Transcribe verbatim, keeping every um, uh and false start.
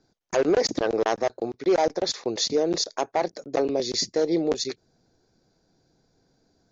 El mestre Anglada complia altres funcions a part del magisteri musical.